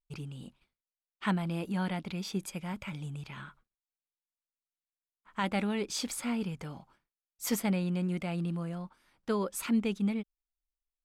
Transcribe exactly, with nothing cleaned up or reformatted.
내리니 하만의 열 아들의 시체가 달리니라. 아달월 십사 일에도 수산에 있는 유다인이 모여 또 삼백인을